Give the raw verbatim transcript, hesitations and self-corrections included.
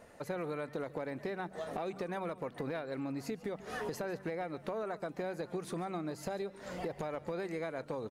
Hacerlo durante la cuarentena. Hoy tenemos la oportunidad, el municipio está desplegando todas las cantidades de recursos humanos necesarios para poder llegar a todos.